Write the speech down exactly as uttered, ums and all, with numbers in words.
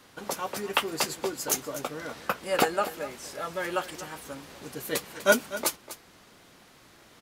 How beautiful is this woods that you've got over here? Yeah, they're lovely. I'm very lucky to have them. With the thing. Um, um,